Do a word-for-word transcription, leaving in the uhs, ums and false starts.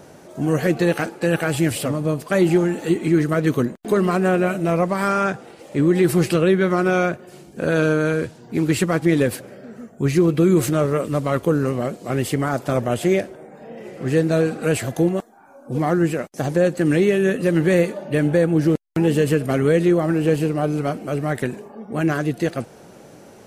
ومروحين طريق طريق عشرين في الشهر ما بقى يجيو يجيو جماعة الكل كل معنا ربعة يولي فوش الغريبة معنا آه يمكن سبعة آلاف ويجيو ضيوفنا ربع الكل معنا اجتماعاتنا ربع شيء وجينا رئيس حكومة ومع الوزراء تحضيرات التمرية لم باهي لم باهي موجود عملنا جلسات مع الوالي وعملنا جلسات مع مع الجماعة الكل وانا عندي ثقة